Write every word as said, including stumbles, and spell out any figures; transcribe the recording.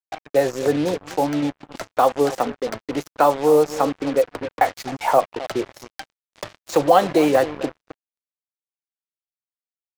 there's a need for me to discover something, to discover something that will actually help the kids. So one day I took